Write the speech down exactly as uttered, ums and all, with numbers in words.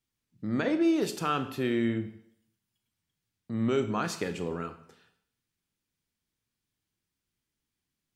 maybe it's time to move my schedule around.